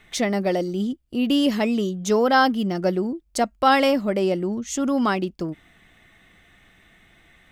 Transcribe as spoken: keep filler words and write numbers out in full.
ಕ್ಷಣಗಳಲ್ಲಿ ಇಡೀ ಹಳ್ಳಿ ಜೋರಾಗಿ ನಗಲು, ಚಪ್ಪಾಳೆ ಹೊಡೆಯಲು ಶುರು ಮಾಡಿತು.